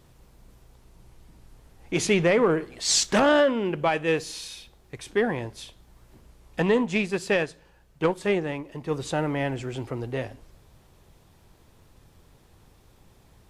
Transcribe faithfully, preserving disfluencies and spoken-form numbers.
You see, they were stunned by this experience. And then Jesus says, don't say anything until the Son of Man is risen from the dead.